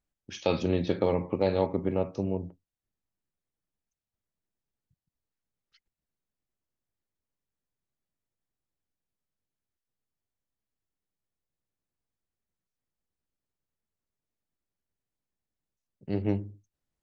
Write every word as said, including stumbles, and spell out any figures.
Os Estados Unidos acabaram por ganhar o Campeonato do Mundo. Uhum.